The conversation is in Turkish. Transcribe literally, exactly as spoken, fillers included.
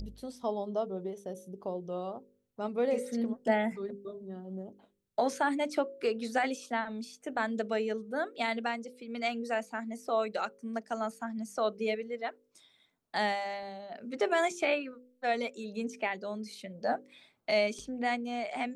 bütün salonda böyle bir sessizlik oldu. Ben böyle Kesinlikle. duydum yani. O sahne çok güzel işlenmişti. Ben de bayıldım. Yani bence filmin en güzel sahnesi oydu. Aklımda kalan sahnesi o diyebilirim. Ee, bir de bana şey böyle ilginç geldi, onu düşündüm. Ee, şimdi hani hem